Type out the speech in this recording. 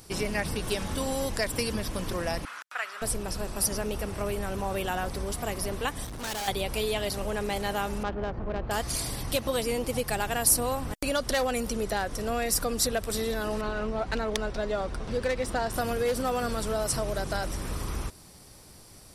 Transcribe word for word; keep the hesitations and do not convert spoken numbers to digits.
La gent es fiqui amb tu, que estigui més controlat. Per exemple, si em passés a mi que em robin el mòbil a l'autobús, per exemple, m'agradaria que hi hagués alguna mena de mesura de seguretat que pogués identificar l'agressor. No et treuen intimitat, no és com si la posessin en, una, en algun altre lloc. Jo crec que està, està molt bé, és una bona mesura de seguretat.